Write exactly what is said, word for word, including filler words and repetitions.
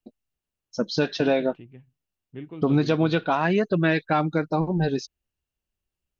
सबसे अच्छा रहेगा। ठीक है, बिल्कुल सर तुमने जब बिल्कुल। मुझे कहा ही है तो मैं एक काम करता हूँ, मैं